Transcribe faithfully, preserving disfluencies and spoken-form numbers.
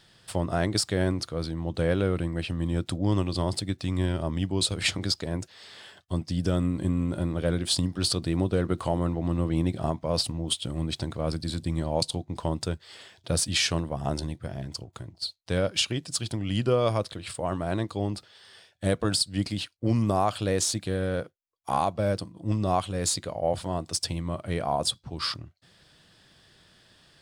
von eingescannt, quasi Modelle oder irgendwelche Miniaturen oder sonstige Dinge, Amiibos habe ich schon gescannt und die dann in ein relativ simples drei D-Modell bekommen, wo man nur wenig anpassen musste und ich dann quasi diese Dinge ausdrucken konnte. Das ist schon wahnsinnig beeindruckend. Der Schritt jetzt Richtung LiDAR hat, glaube ich, vor allem einen Grund, Apples wirklich unnachlässige Arbeit und unnachlässiger Aufwand, das Thema A R zu pushen.